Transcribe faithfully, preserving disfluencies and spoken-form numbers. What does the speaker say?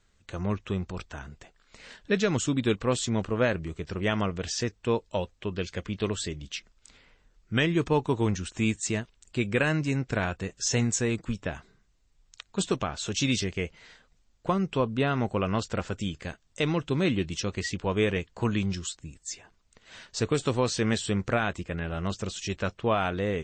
molto importante. Leggiamo subito il prossimo proverbio che troviamo al versetto otto del capitolo sedici. Meglio poco con giustizia che grandi entrate senza equità. Questo passo ci dice che quanto abbiamo con la nostra fatica è molto meglio di ciò che si può avere con l'ingiustizia. Se questo fosse messo in pratica nella nostra società attuale,